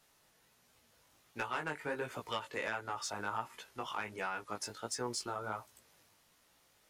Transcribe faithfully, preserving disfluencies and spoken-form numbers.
Nach einer Quelle verbrachte er nach seiner Haft noch ein Jahr im Konzentrationslager.